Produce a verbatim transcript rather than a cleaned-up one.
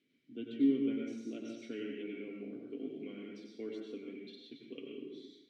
The two events, less trade and no more gold mines, forced the mint to close.